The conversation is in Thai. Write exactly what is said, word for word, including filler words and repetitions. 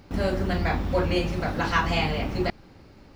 เธอคือมันแบบบทเรียนคือแบบราคาแพงเลยคือแบบ